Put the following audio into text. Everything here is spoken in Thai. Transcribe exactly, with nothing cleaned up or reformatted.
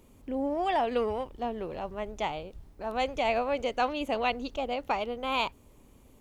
รู้เรารู้เรารู้เรามั่นใจเรามั่นใจว่ามันจะต้องมีสักวันที่แกได้ไปแน่